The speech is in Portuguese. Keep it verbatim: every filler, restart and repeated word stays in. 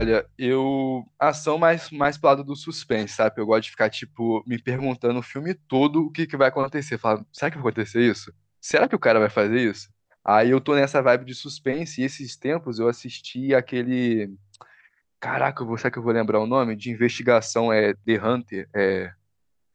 Olha, eu. Ação mais, mais pro lado do suspense, sabe? Eu gosto de ficar, tipo, me perguntando o filme todo o que que vai acontecer. Fala, será que vai acontecer isso? Será que o cara vai fazer isso? Aí eu tô nessa vibe de suspense e esses tempos eu assisti aquele. Caraca, eu vou- será que eu vou lembrar o nome? De investigação, é The Hunter. É.